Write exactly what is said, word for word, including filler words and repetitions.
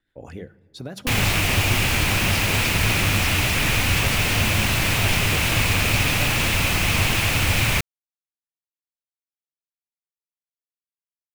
Well, here. So that's what